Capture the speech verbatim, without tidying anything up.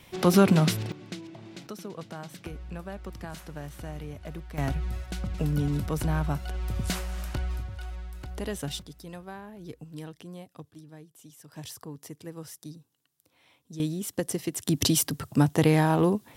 Pozornost. To jsou otázky nové podcastové série Educare. Umění poznávat. Tereza Štětinová je umělkyně oplývající sochařskou citlivostí. Její specifický přístup k materiálu